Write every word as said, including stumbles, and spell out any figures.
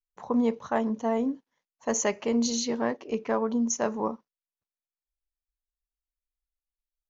premier prime-time face à Kenji Girac et Caroline Savoie.